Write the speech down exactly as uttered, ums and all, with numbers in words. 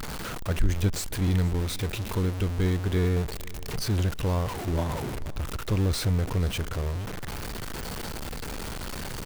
ať už dětství nebo z jakýkoliv doby, kdy si řekla wow, tak tohle jsem jako nečekala.